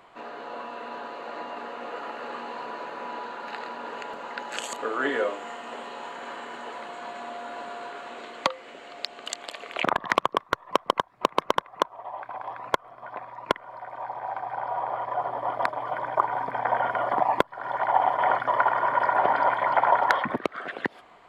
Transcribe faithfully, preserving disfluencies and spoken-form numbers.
For real.